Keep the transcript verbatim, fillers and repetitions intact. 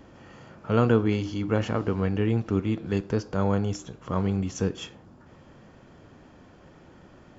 along the way he brushed up the Mandarin to read latest Taiwanese farming research